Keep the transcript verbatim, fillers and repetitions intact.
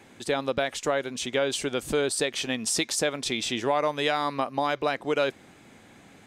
Down the back straight, and she goes through the first section in six seventy. She's right on the arm, My Black Widow.